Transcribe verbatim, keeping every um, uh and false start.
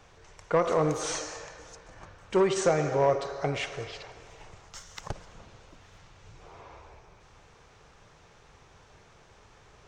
Gott uns durch sein Wort anspricht.